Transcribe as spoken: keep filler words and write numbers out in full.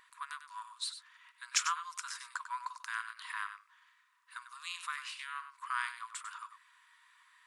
when it blows, and tremble to think of Uncle Dan and Ham, and believe I hear 'em crying out for help.